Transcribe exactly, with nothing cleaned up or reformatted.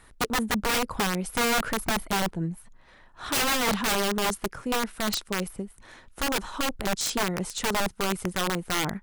It was the boy choir singing Christmas anthems. Higher and higher rose the clear, fresh voices, full of hope and cheer as children's voices always are.